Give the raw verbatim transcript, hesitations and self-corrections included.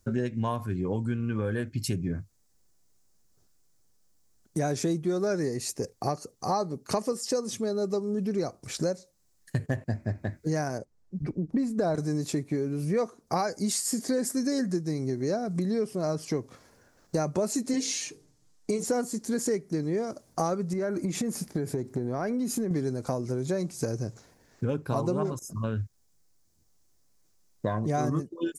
direkt mahvediyor. O gününü böyle piç ediyor. Ya şey diyorlar ya işte ak- abi kafası çalışmayan adamı müdür yapmışlar. Ya biz derdini çekiyoruz. Yok a- iş stresli değil dediğin gibi ya biliyorsun az çok. Ya basit iş insan stresi ekleniyor. Abi diğer işin stresi ekleniyor. Hangisini birine kaldıracaksın ki zaten? Ya Adamı kaldıramazsın abi. Yani ömür yani boyu